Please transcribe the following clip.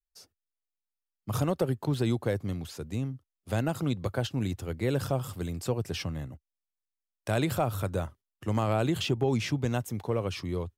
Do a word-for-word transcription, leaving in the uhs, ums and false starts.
מחנות הריכוז היו כעת ממוסדים, ואנחנו התבקשנו להתרגל לכך ולנצור את לשוננו. תהליך האחדה, כלומר ההליך שבו אישו בנאצים כל הרשויות,